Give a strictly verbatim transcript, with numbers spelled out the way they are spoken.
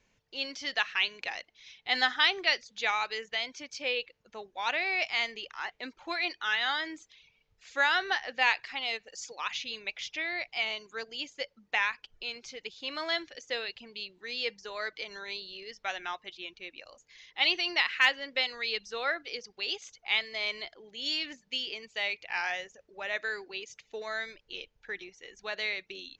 into the hindgut. And the hindgut's job is then to take the water and the important ions from that kind of sloshy mixture and release it back into the hemolymph so it can be reabsorbed and reused by the Malpighian tubules. Anything that hasn't been reabsorbed is waste and then leaves the insect as whatever waste form it produces, whether it be